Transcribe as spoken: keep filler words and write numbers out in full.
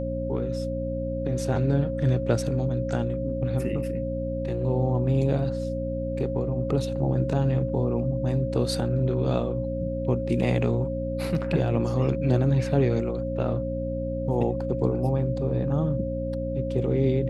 pues pensando en el placer momentáneo. Por Sí, ejemplo, sí. tengo amigas que por un placer momentáneo, por un momento se han endeudado por dinero que a lo mejor Sí, no era necesario haberlo gastado, sí, o que por un momento de no, me quiero ir